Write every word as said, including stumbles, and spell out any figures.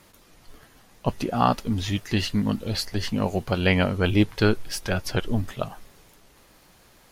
Ob die Art im südlichen und östlichen Europa länger überlebte, ist derzeit unklar.